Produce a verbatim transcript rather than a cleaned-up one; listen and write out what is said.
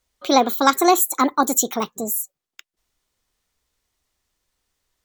Popular with philatelists and oddity collectors.